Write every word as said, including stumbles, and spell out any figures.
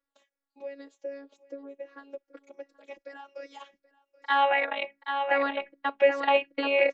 Bueno, este, te voy dejando porque me están esperando ya. Ah, bye, bye. Ah, bueno, pues ahí te